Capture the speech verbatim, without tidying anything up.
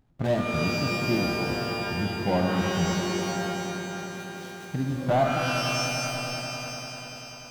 Preta, esquerda, de forma acreditar